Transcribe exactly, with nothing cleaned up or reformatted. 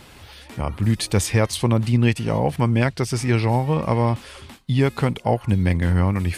ja, blüht das Herz von Nadine richtig auf. Man merkt, das ist ihr Genre, aber ihr könnt auch eine Menge hören und ich